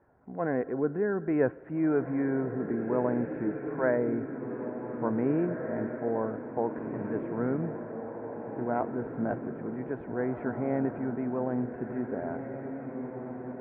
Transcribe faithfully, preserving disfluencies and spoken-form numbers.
I'm wondering, would there be a few of you who'd be willing to pray for me and for folks in this room throughout this message? Would you just raise your hand if you would be willing to do that?